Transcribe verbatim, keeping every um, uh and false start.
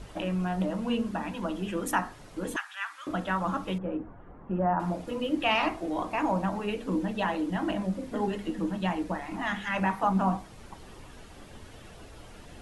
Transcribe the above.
Em để nguyên bản như vậy, chỉ rửa sạch, rửa sạch ráo nước và cho vào hấp cho chị. Thì một cái miếng cá của cá hồi Na Uy thường nó dày, nếu mà em mua phút đuôi thì thường nó dày khoảng hai ba phân thôi.